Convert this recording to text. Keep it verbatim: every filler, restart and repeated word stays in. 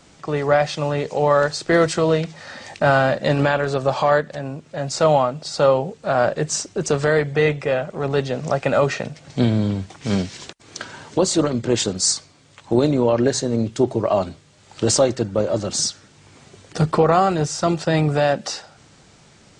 rationally or spiritually, uh, in matters of the heart, and, and so on. So uh, it's, it's a very big uh, religion, like an ocean. Mm-hmm. What's your impressions when you are listening to Quran recited by others? The Quran is something that